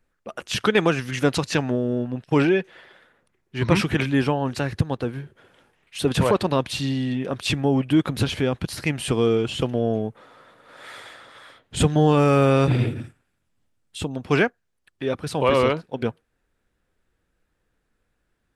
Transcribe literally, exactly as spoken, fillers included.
Bah, tu connais, moi, vu que je viens de sortir mon, mon projet, je vais pas Mhm. choquer les gens directement, t'as vu? Ça veut dire faut Ouais. attendre un petit, un petit mois ou deux, comme ça je fais un peu de stream sur, euh, sur mon, sur mon, euh, sur mon projet. Et après ça, on Ouais, fait ça ouais. en bien.